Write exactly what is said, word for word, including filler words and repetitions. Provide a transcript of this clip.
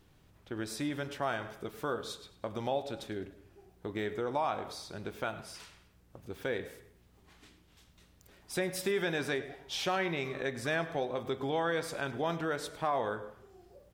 to receive in triumph the first of the multitude who gave their lives in defense of the faith. Saint Stephen is a shining example of the glorious and wondrous power